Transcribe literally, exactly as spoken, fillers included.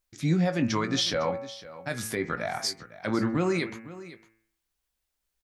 If you have enjoyed the show, I have a favor to ask. I would really appreciate